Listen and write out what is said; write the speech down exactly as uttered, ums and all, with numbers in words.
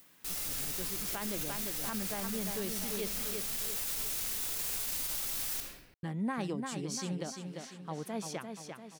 就是一般的人，他们在面对世界能耐有决心的。好，我在想，